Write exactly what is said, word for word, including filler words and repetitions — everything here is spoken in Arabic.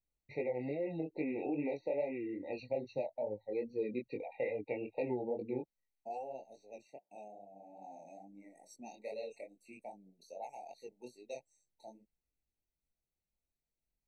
في العموم ممكن نقول مثلا أشغال شقة والحاجات زي دي بتبقى حلوة، كان حلو برضو. اه اشغال شقه، يعني اسماء جلال كانت فيه، كان بصراحه اخر جزء ده كان